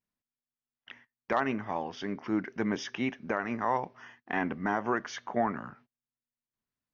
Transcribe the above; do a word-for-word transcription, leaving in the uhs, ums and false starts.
Dining halls include the Mesquite Dining Hall and Mavericks Corner.